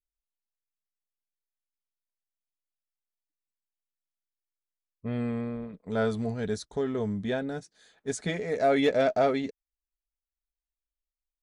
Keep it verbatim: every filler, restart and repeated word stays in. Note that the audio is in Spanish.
Mm, las mujeres colombianas, es que eh, había, ha- había,